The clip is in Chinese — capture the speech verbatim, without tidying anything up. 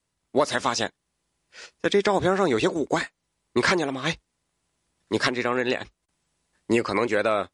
我才发现，在这照片上有些古怪。你看见了吗？哎，你看这张人脸，你可能觉得